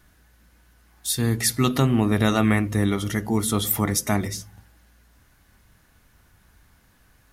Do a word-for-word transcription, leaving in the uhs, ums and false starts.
Se explotan moderadamente los recursos forestales.